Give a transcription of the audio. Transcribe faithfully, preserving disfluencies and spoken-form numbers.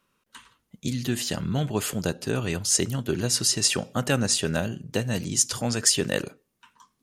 Il devient membre fondateur et enseignant de l'Association internationale d'analyse transactionnelle.